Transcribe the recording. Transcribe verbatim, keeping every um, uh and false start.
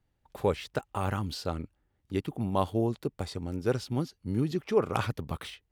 خوش تہٕ آرام سان ، ییتِیُك ماحول تہٕ پس منظرس منز میوزک چُھ راحت بخش ۔